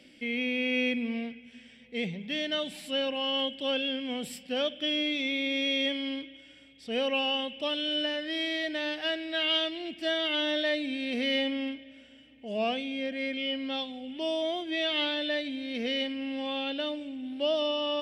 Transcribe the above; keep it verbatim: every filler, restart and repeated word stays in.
اهدنا الصراط المستقيم صراط الذين أنعمت عليهم غير المغضوب عليهم ولا الضالين.